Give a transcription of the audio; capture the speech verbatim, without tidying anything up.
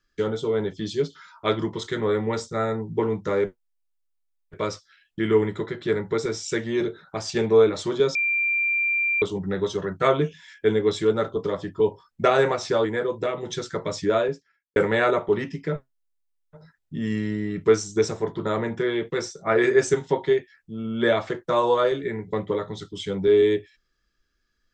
o beneficios a grupos que no demuestran voluntad de paz y lo único que quieren pues es seguir haciendo de las suyas. Es un negocio rentable, el negocio del narcotráfico da demasiado dinero, da muchas capacidades, permea la política y pues desafortunadamente pues a ese enfoque le ha afectado a él en cuanto a la consecución de